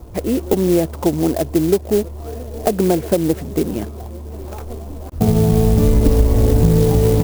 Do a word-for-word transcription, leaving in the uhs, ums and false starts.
حقيقي أمنياتكم ونقدم لكم أجمل فن في الدنيا.